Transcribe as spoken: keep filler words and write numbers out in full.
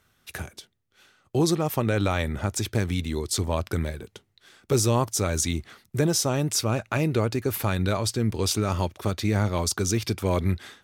Ursula von der Leyen hat sich per Video zu Wort gemeldet. Besorgt sei sie, denn es seien zwei eindeutige Feinde aus dem Brüsseler Hauptquartier heraus gesichtet worden,